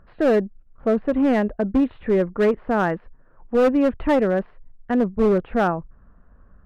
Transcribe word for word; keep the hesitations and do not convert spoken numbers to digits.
stood, close at hand, a beech tree of great size, worthy of Tityrus and of Boulatruelle.